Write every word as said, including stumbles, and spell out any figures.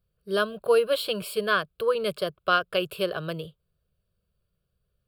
ꯂꯝꯀꯣꯏꯕꯁꯤꯡꯁꯤꯅ ꯇꯣꯏꯅ ꯆꯠꯄ ꯀꯩꯊꯦꯜ ꯑꯃꯅꯤ꯫